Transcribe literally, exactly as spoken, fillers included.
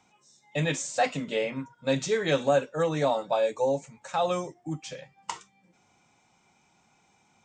In its second game, Nigeria led early on by a goal from Kalu Uche.